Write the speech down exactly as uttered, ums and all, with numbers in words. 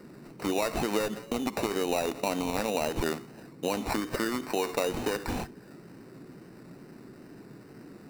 You watch the red indicator light on the analyzer. One, two, three, four, five, six.